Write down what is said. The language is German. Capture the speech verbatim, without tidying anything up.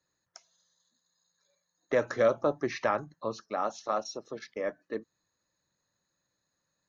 Der Körper bestand aus glasfaserverstärktem